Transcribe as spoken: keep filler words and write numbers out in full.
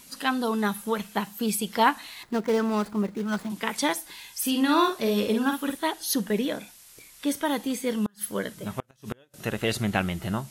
buscando una fuerza física, no queremos convertirnos en cachas, sino eh, en una fuerza superior. ¿Qué es para ti ser más fuerte? Una fuerza superior te refieres mentalmente, ¿no?